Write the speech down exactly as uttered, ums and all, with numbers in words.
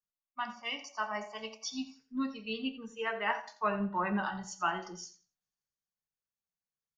Man fällt dabei selektiv nur die wenigen sehr wertvollen Bäume eines Waldes.